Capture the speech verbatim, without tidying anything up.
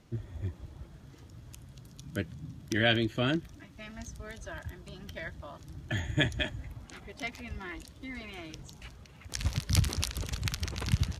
But you're having fun? My famous words are, I'm being careful. I'm protecting my hearing aids.